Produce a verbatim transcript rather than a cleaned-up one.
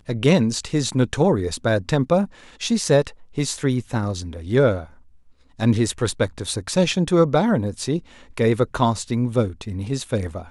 Against his notorious bad temper, she set his three thousand a year, and his prospective succession to a baronetcy gave a casting vote in his favour.